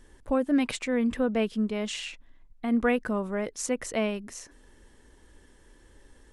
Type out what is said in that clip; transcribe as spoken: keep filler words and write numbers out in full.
Pour the mixture into a baking dish and break over it six eggs.